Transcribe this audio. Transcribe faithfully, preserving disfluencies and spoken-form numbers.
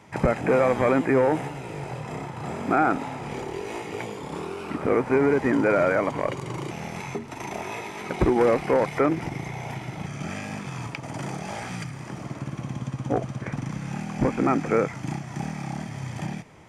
Experter, i alla fall inte jag. Men vi tar oss över ett hinder där i alla fall. Jag provar jag starten. Och kompartimentrör.